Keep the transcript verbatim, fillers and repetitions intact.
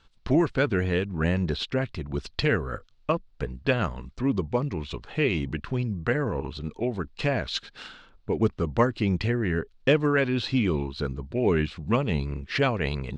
Poor Featherhead ran distracted with terror, up and down through the bundles of hay, between barrels and over casks, but with the barking terrier ever at his heels, and the boys running, shouting, and